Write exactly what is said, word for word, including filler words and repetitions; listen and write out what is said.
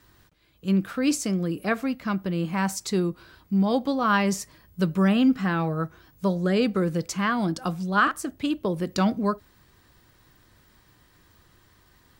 Increasingly, every company has to mobilize the brain power, the labor, the talent of lots of people that don't work.